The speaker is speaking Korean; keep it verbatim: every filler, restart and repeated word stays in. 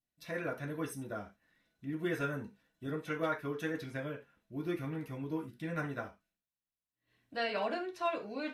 차이를 나타내고 있습니다. 일부에서는 여름철과 겨울철의 증상을 모두 겪는 경우도 있기는 합니다. 네, 여름철 우울